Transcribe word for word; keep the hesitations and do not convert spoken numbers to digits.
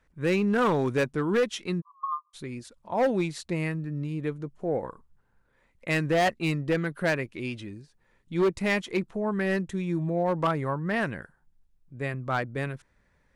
They know that the rich in democracies always stand in need of the poor, and that in democratic ages you attach a poor man to you more by your manner than by benefit.